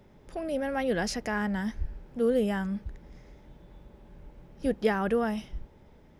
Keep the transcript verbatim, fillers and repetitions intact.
พรุ่งนี้มันมาอยู่ราชการนะรู้หรือยังหยุดยาวด้วย